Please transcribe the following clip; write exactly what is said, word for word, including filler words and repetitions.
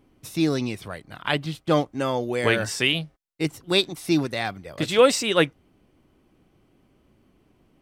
ceiling is right now. I just don't know where. Wait and see? It's wait and see with Avondale. Because you always see, like,